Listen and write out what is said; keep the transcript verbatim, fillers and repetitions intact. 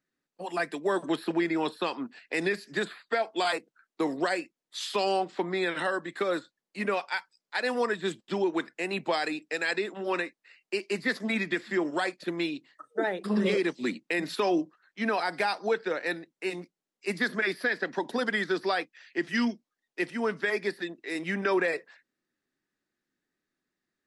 I would like to work with Saweetie on something. And this just felt like the right song for me and her because, you know, I, I didn't want to just do it with anybody. And I didn't want to, it, it just needed to feel right to me right. creatively. And so, you know, I got with her and, and it just made sense. And Proclivities is like, if you, if you in Vegas and, and you know that